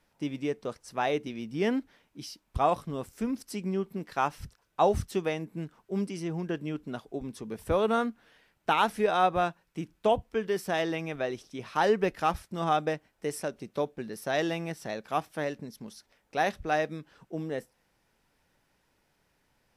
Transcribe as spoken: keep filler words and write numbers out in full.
dividiert durch zwei dividieren. Ich brauche nur fünfzig Newton Kraft aufzuwenden, um diese hundert Newton nach oben zu befördern. Dafür aber die doppelte Seillänge, weil ich die halbe Kraft nur habe, deshalb die doppelte Seillänge. Seil-Kraft-Verhältnis muss gleich bleiben, um das